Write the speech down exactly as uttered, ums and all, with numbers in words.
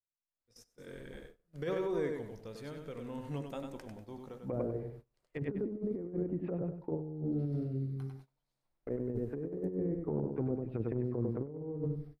Este, veo algo de computación, pero no, no tanto como tú, creo. Vale. Esto tiene que ver quizás con P M C, con automatización y control.